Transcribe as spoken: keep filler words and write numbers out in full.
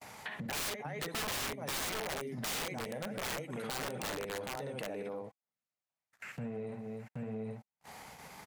diet देखो diet diet है ना, डाइट में खाने में क्या ले रहे हो, खाने में क्या ले रहे हो,